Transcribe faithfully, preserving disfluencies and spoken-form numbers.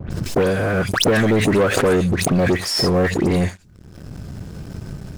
بتعمل ايه دلوقتي طيب باش تمارس هوايات ايه؟